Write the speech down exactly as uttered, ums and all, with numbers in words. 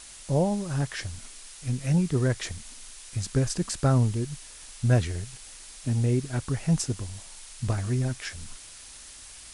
All action in any direction is best expounded, measured, and made apprehensible by reaction.